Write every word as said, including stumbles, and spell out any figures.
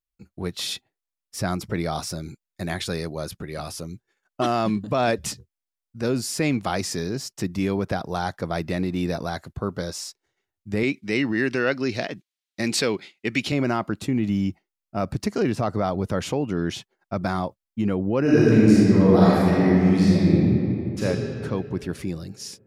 which sounds pretty awesome. And actually it was pretty awesome. Um, but those same vices, to deal with that lack of identity, that lack of purpose, they, they reared their ugly head. And so it became an opportunity, uh, particularly to talk about with our soldiers about, you know, what are the things in your life that you're using to cope with your feelings?